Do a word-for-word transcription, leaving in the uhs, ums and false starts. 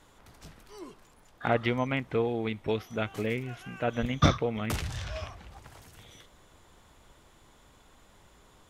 A Dilma aumentou o imposto da Clay, não tá dando nem pra pôr mais.